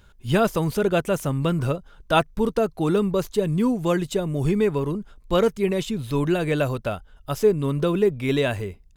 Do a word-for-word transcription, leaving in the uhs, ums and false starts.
ह्या संसर्गाचा संबंध तात्पुरता कोलंबसच्या न्यू वर्ल्डच्या मोहिमेवरून परत येण्याशी जोडला गेला होता, असे नोंदवले गेले आहे.